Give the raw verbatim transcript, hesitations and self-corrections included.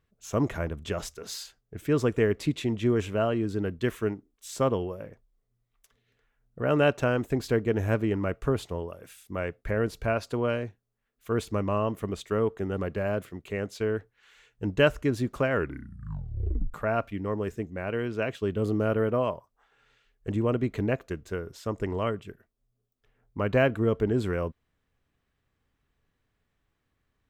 some kind of justice. It feels like they are teaching Jewish values in a different, subtle way. Around that time, things started getting heavy in my personal life. My parents passed away. First my mom from a stroke, and then my dad from cancer. And death gives you clarity. Crap you normally think matters actually doesn't matter at all. And you want to be connected to something larger. My dad grew up in Israel.